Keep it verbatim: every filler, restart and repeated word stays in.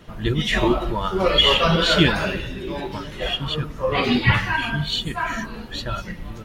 琉球管区蟹为管区蟹科管区蟹属下的一个种。